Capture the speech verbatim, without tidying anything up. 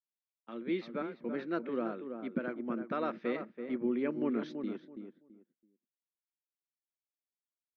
El bisbe, com és natural i per augmentar la fe, hi volia un monestir.